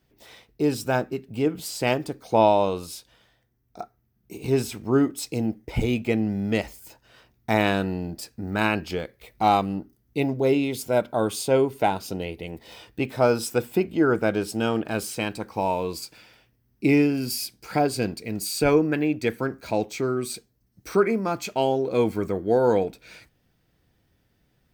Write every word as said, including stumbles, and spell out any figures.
is that it gives Santa Claus uh, his roots in pagan myth and magic um, in ways that are so fascinating, because the figure that is known as Santa Claus is present in so many different cultures pretty much all over the world.